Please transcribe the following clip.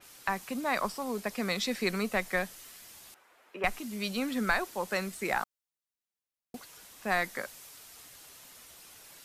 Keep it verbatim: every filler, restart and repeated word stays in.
A keď ma aj oslovujú také menšie firmy, tak ja keď vidím, že majú potenciál, tak